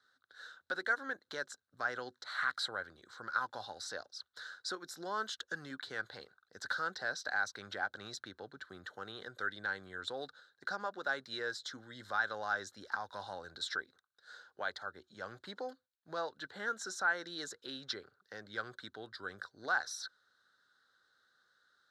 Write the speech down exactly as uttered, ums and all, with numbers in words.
But the government gets vital tax revenue from alcohol sales, so it's launched a new campaign. It's a contest asking Japanese people between twenty and thirty-nine years old to come up with ideas to revitalize the alcohol industry. Why target young people? Well, Japan's society is aging, and young people drink less.